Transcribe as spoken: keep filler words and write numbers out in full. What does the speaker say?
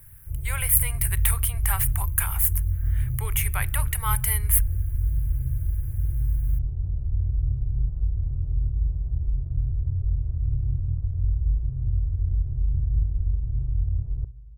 You're listening to the Talking Tough podcast, brought to you by Doctor Martens.